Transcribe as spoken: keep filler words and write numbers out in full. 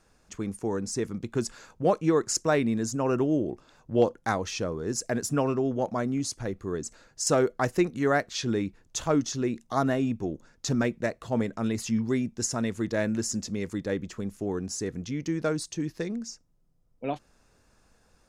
between four and seven, because what you're explaining is not at all what our show is, and it's not at all what my newspaper is. So I think you're actually totally unable to make that comment unless you read The Sun every day and listen to me every day between four and seven. Do you do those two things? Well, I